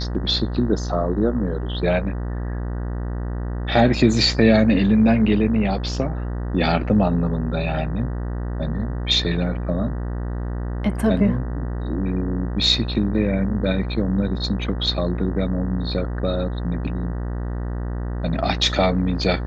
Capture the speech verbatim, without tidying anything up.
işte bir şekilde sağlayamıyoruz. Yani herkes işte yani elinden geleni yapsa yardım anlamında yani hani bir şeyler falan E hani tabii. e, bir şekilde yani belki onlar için çok saldırgan olmayacaklar, ne bileyim hani aç kalmayacak.